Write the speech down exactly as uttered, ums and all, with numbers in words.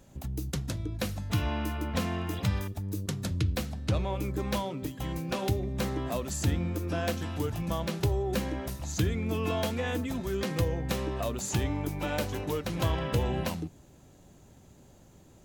Come on, come on, do you know how to sing the magic word mambo? Sing along and you will know how to sing the magic word mambo.